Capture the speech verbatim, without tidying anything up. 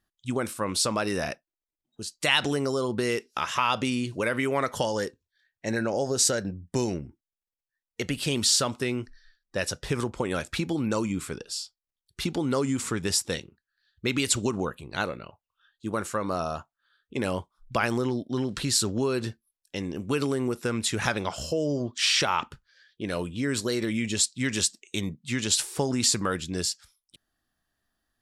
you went from somebody that was dabbling a little bit, a hobby, whatever you want to call it. And then all of a sudden, boom, it became something that's a pivotal point in your life. People know you for this. People know you for this thing. Maybe it's woodworking. I don't know. You went from, uh, you know, buying little little pieces of wood and whittling with them to having a whole shop. You know, years later, you just you're just in you're just fully submerged in this.